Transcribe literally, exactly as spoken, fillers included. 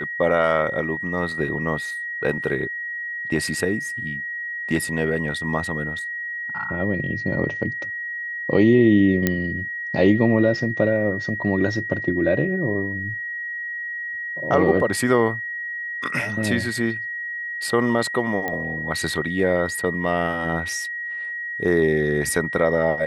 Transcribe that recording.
para alumnos de unos entre dieciséis y diecinueve años, más o menos. Ah, buenísimo, perfecto. Oye, ¿y mm, ahí cómo lo hacen para, son como clases particulares o, Algo o es- parecido, ah, sí, sí, ya. sí. Son más como asesorías, son más eh, centrada